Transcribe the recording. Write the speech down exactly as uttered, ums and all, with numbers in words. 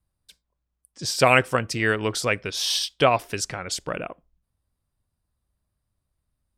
Sonic Frontier, it looks like the stuff is kind of spread out.